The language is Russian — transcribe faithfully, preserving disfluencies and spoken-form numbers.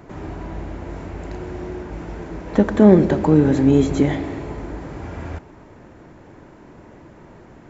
так кто он такой возмездие